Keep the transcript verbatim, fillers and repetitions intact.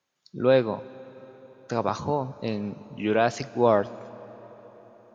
Luego, trabajó en "Jurassic World".